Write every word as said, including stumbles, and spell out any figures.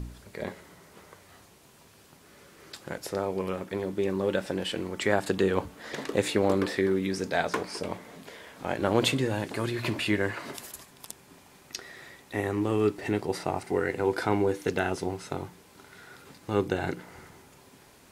Okay. Alright, so that'll load up and you'll be in low definition, which you have to do if you want to use the Dazzle. So, alright, now once you do that, go to your computer and load Pinnacle software. It will come with the Dazzle, so load that.